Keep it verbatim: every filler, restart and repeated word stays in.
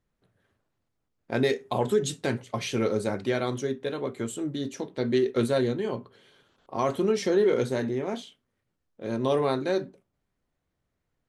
Yani Arto cidden aşırı özel. Diğer Android'lere bakıyorsun, bir çok da bir özel yanı yok. Arto'nun şöyle bir özelliği var. Ee, normalde